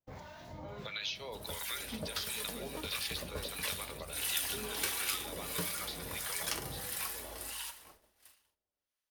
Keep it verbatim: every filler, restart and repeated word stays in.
Quan això ocorre, ja som damunt de la festa de Santa Bàrbara i a punt de veure la banda de Casa de Nicolau.